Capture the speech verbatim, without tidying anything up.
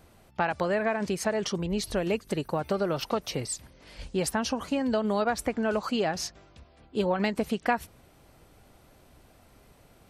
para poder garantizar el suministro eléctrico a todos los coches. Y están surgiendo nuevas tecnologías igualmente eficaces